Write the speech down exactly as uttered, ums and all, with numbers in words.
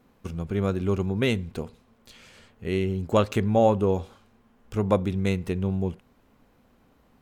prima del loro momento, e in qualche modo probabilmente non molto